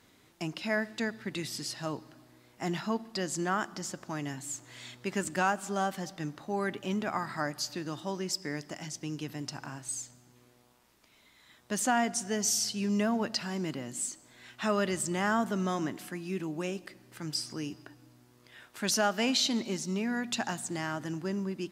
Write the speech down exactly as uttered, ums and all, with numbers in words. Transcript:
And character produces hope, and hope does not disappoint us, because God's love has been poured into our hearts through the Holy Spirit that has been given to us. Besides this, you know what time it is, how it is now the moment for you to wake from sleep. For salvation is nearer to us now than when we became